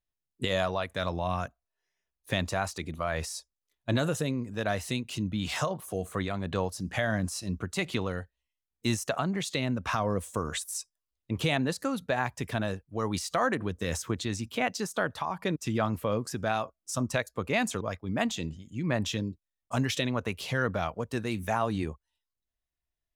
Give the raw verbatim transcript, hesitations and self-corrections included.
Yeah, I like that a lot. Fantastic advice. Another thing that I think can be helpful for young adults and parents in particular is to understand the power of firsts. And Cam, this goes back to kind of where we started with this, which is you can't just start talking to young folks about some textbook answer. Like we mentioned, you mentioned understanding what they care about. What do they value?